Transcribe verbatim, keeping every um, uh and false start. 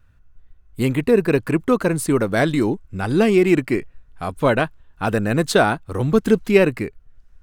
என்கிட்ட இருக்குற கிரிப்டோகரன்சியோட வேல்யூ நல்லா ஏறியிருக்கு, அப்பாடா! அத நெனச்சா ரொம்ப திருப்தியா இருக்கு.